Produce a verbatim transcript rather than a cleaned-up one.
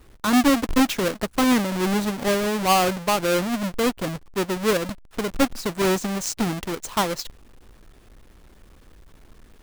On board the Patriot, the firemen were using oil, lard, butter, and even bacon for the wood, for the purpose of raising the steam to its highest